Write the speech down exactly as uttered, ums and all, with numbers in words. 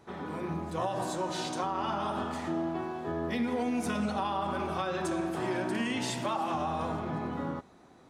Und doch so stark in unseren Armen halten wir dich wahr.